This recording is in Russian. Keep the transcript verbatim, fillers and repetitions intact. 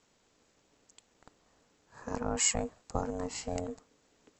хороший порнофильм